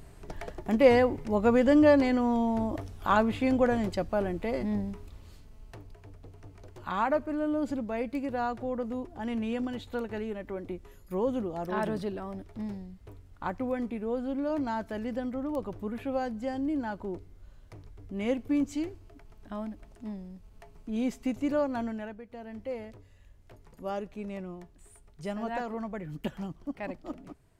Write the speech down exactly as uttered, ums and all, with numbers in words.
అంటే ఒక విధంగా నేను ఆ విషయం కూడా నేను చెప్పాలంటే ఆడపిల్లలు అసలు బయటికి రాకూడదు అనే నియమనిష్టలు కలిగినటువంటి రోజులు ఆ రోజుల్లో. అవును, అటువంటి రోజుల్లో నా తల్లిదండ్రులు ఒక పురుషవాద్యాన్ని నాకు నేర్పించి అవును ఈ స్థితిలో నన్ను నిలబెట్టారంటే వారికి నేను జన్మతా రుణపడి ఉంటాను. కరెక్ట్.